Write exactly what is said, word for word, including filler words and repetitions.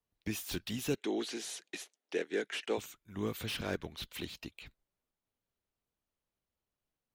Bis zu dieser Dosis ist der Wirkstoff nur verschreibungspflichtig.